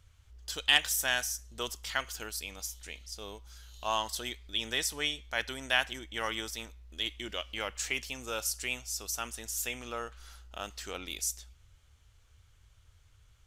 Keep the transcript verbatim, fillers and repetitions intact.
to access those characters in the string. So, uh, so you, in this way, by doing that, you you are using the, you you are treating the string so something similar uh, to a list.